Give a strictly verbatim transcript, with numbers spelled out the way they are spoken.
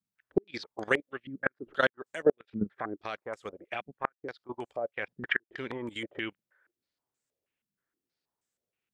Please rate, review, and subscribe wherever you listen to this fine podcast, whether it be Apple Podcasts, Google Podcasts, Stitcher, TuneIn, YouTube.